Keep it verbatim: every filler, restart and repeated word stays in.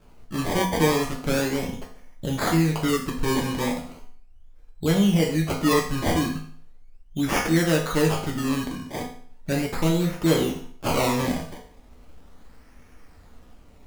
We set sail from Far Land, and steered toward the Poison Ground. When we had reached the open sea, we steered our course to the Indies, and the twentieth day of our land.